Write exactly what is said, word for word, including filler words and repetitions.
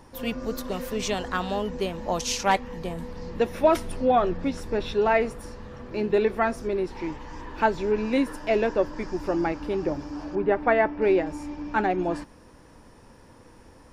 We put confusion among them or strike them. The first one, which specialized in deliverance ministry, has released a lot of people from my kingdom with their fire prayers, and I must